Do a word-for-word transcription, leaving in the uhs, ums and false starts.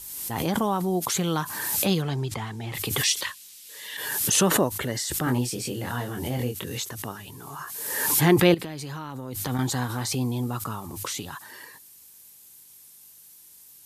Eroavuuksilla ei ole mitään merkitystä. Sofokles panisi sille aivan erityistä painoa. Hän pelkäisi haavoittavansa Racinin vakaumuksia.